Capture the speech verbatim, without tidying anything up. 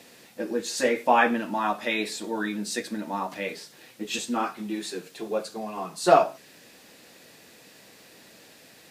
at, let's say, five minute mile pace or even six minute mile pace. It's just not conducive to what's going on. So